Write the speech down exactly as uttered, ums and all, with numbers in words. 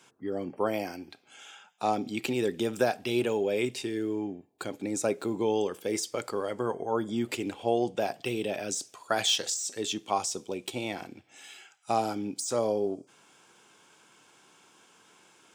your own brand, um, you can either give that data away to companies like Google or Facebook or whatever, or you can hold that data as precious as you possibly can. Um, so